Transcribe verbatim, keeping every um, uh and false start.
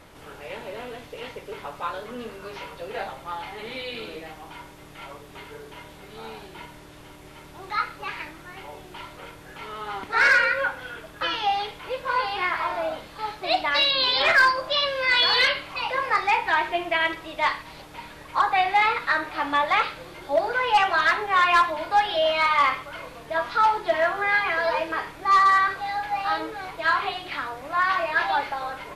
係啊係啦，食一食啲頭髮啦，咁你會唔會成早就有頭髮？咦！唔該，你行開先。啊！哇！呢棵嘢我哋聖誕節好驚啊！今日咧就係聖誕節啊！我哋咧啊，琴日咧好多嘢玩㗎，有好多嘢啊！有抽獎啦，有禮物啦，嗯，有氣球啦，有一個袋。